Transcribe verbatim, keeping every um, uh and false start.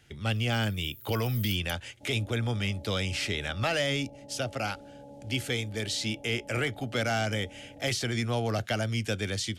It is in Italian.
Magnani Colombina, che in quel momento è in scena, ma lei saprà difendersi e recuperare, essere di nuovo la calamita della situazione.